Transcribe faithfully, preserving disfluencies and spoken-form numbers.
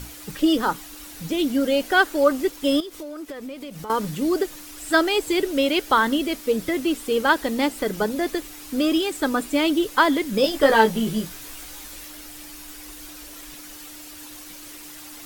की हा जे eureka Fords केईं फोन करने दे बावजूद समय सिर मेरे पानी दे फिल्टर दी सेवा कन्नै सरबंधत मेरियें समस्याएं गी हल नेईं करा'रदी ही।